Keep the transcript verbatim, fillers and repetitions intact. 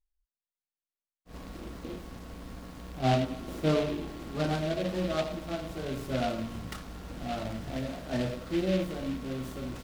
Um, so when I meditate, oftentimes there's, um, uh, I, I have feelings and there's some